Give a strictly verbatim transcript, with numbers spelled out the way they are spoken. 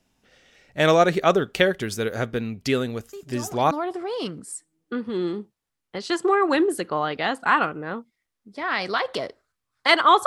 And a lot of other characters that have been dealing with they these lots. Lord of the Rings. Mm-hmm. It's just more whimsical, I guess. I don't know. Yeah, I like it. And also,